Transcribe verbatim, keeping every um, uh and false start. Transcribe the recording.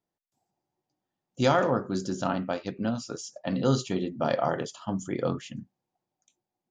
The artwork was designed by Hipgnosis and illustrated by artist Humphrey Ocean.